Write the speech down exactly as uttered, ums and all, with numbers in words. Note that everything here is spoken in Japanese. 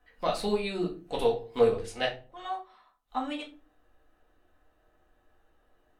まあそういうことのようですね。このアメリ